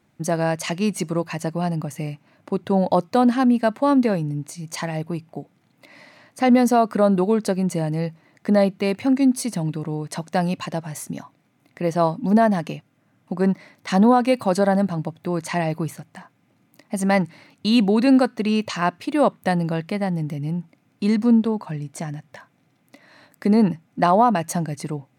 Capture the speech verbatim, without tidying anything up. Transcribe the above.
남자가 자기 집으로 가자고 하는 것에 보통 어떤 함의가 포함되어 있는지 잘 알고 있고 살면서 그런 노골적인 제안을 그 나이 때 평균치 정도로 적당히 받아봤으며 그래서 무난하게 혹은 단호하게 거절하는 방법도 잘 알고 있었다. 하지만 이 모든 것들이 다 필요 없다는 걸 깨닫는 데는 일 분도 걸리지 않았다. 그는 나와 마찬가지로